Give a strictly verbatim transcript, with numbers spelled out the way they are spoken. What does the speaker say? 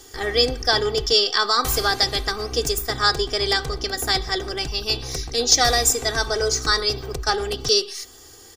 Rind colony के आवाम से वादा करता हूं कि जिस तरह दीगर इलाकों के मसाइल हल हो रहे हैं, इंशाल्लाह इसी तरह बलोच खान रिंद कॉलोनी के